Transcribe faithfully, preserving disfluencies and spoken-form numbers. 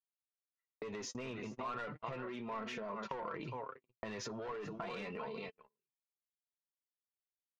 It is named in honor of Henry Marshall Torrey and is awarded biannually.